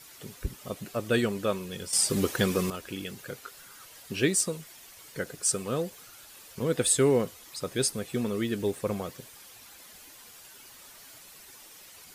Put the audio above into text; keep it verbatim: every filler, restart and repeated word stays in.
отдаем данные с бэкэнда на клиент как JSON, как икс эм эл. Но это все, соответственно, human readable форматы.